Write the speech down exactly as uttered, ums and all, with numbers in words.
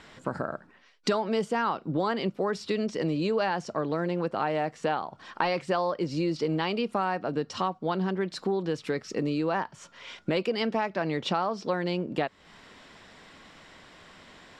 for her. Don't miss out. One in four students in the U S are learning with I X L. I X L is used in ninety-five of the top one hundred school districts in the U S. Make an impact on your child's learning. Get